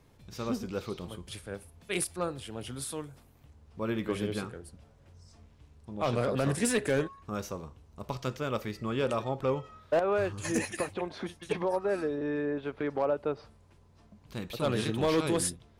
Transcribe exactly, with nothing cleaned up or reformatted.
Ça va, c'était de la faute en dessous. J'ai fait faceplant, j'ai mangé le sol. Bon allez les gars, j'ai bien. On, ah, on, a, on a maîtrisé quand même. Ouais, ça va. À part Tintin, elle a failli se noyer à la rampe là-haut. Ah ouais, je suis parti en dessous du bordel et j'ai failli boire la tasse. Putain, et puis attends, mais j'ai moi l'auto aussi.